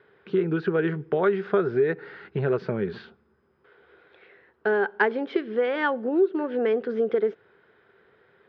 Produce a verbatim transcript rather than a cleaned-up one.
que a indústria do varejo pode fazer em relação a isso? Uh, a gente vê alguns movimentos interessantes.